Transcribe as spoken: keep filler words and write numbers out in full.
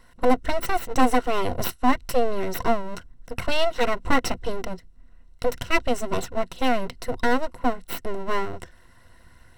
When the Princess Desiree was fourteen years old, the Queen had her portrait painted, and copies of it were carried to all the courts in the world.